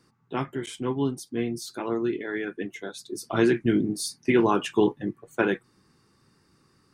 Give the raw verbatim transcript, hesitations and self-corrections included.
Doctor Schnobelent's main scholarly area of interest is Isaac Newton's theological and prophetic.